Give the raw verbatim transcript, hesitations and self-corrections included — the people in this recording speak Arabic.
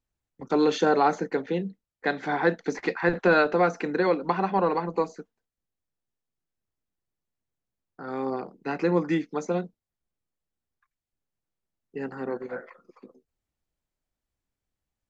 مخلص شهر العسل كان فين؟ كان في حته في سك... حته تبع اسكندريه ولا بحر احمر ولا بحر متوسط؟ اه ده هتلاقيه مالديف مثلا. يا نهار ابيض.